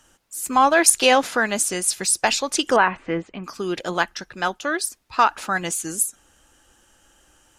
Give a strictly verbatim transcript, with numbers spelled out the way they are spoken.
Smaller-scale furnaces for specialty glasses include electric melters, pot furnaces.